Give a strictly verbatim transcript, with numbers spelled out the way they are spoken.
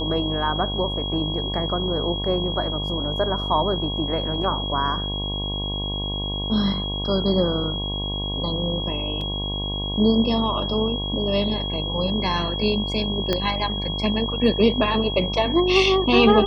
của mình là bắt buộc phải tìm những cái con người ok như vậy, mặc dù nó rất là khó bởi vì tỷ lệ nó nhỏ quá. Tôi bây giờ đành phải nương theo họ thôi. Bây giờ em lại phải ngồi em đào thêm xem từ hai mươi lăm phần trăm em có được lên ba mươi phần trăm hay em có